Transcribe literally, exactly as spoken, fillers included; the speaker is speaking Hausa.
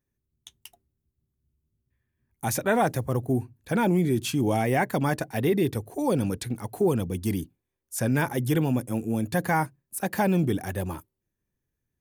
A sadara ta farko tana nuni da cewa ya kamata a daidaita kowane mutum a kowane bagire, sannan a girmama ‘yan uwantaka tsakanin bil'adama.